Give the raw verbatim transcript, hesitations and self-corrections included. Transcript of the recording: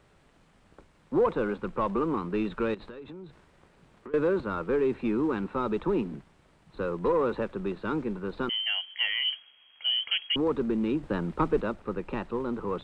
Water is the problem on these great stations. Rivers are very few and far between, so bores have to be sunk into the sun water beneath and pump it up for the cattle and horses.